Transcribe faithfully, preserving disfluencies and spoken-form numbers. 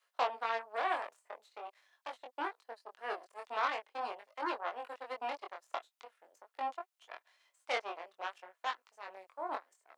On my word, said she, I should not have supposed that my opinion of anyone could have admitted of such difference of conjecture. Steady and matter-of-fact as I may call myself,